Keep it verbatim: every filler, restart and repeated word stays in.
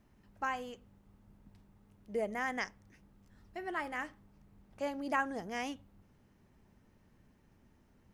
ไปเดือนหน้าน่ะไม่เป็นไรนะแกยังมีดาวเหนือไง